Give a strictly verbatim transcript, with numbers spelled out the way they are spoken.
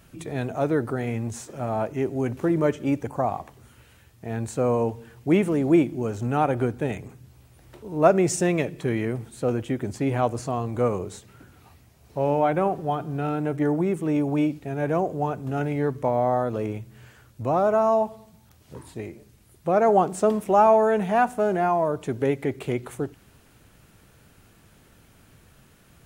and other grains, uh, it would pretty much eat the crop. And so weevily wheat was not a good thing. Let me sing it to you so that you can see how the song goes. Oh, I don't want none of your weevily wheat, and I don't want none of your barley, but I'll, let's see, but I want some flour in half an hour to bake a cake for